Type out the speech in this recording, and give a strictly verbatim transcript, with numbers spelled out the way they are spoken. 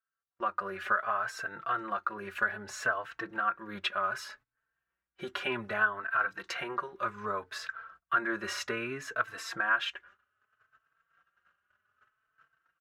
luckily for us and unluckily for himself, did not reach us. He came down out of the tangle of ropes under the stays of the smashed